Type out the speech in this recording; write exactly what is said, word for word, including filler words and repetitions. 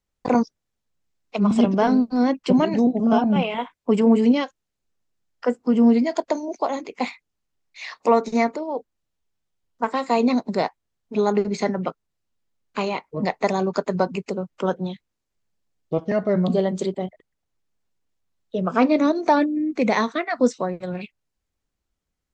serem, emang Iya serem tuh, banget. Cuman nggak pembunuhan. apa ya, ujung-ujungnya ke, ujung-ujungnya ketemu kok nanti. Eh, plotnya tuh kakak kayaknya nggak terlalu bisa nebak, kayak Plot, nggak terlalu ketebak gitu loh plotnya, plotnya apa emang? jalan ceritanya. Ya makanya nonton, tidak akan aku spoiler.